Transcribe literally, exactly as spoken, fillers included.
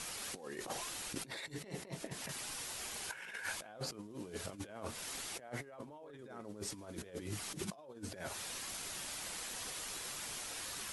for you. Absolutely, I'm down. Cash it out. I'm always down to win some money, baby. Always down.